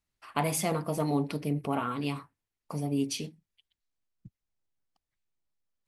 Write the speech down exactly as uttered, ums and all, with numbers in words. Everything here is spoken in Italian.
Adesso è una cosa molto temporanea. Cosa dici?